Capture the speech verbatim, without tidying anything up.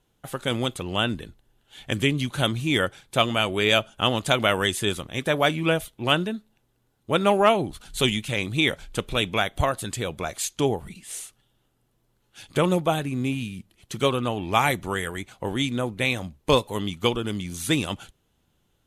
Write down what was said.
Africa and went to London. And then you come here talking about, well, I don't want to talk about racism. Ain't that why you left London? Wasn't no roles. So you came here to play black parts and tell black stories. Don't nobody need to go to no library or read no damn book or me go to the museum